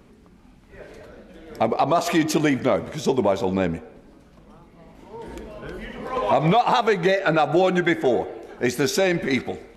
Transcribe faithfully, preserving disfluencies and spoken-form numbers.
I'm, I'm asking you to leave now, because otherwise I'll name you. I'm not having it, and I've warned you before. It's the same people.